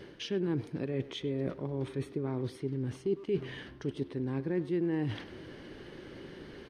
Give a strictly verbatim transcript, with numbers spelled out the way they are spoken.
Reč je o festivalu Cinema City, čućete nagrađene.